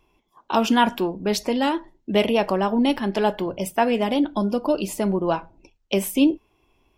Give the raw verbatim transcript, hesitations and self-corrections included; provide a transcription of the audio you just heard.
Hausnartu, bestela, Berriako lagunek antolatu eztabaidaren ondoko izenburua: Ezin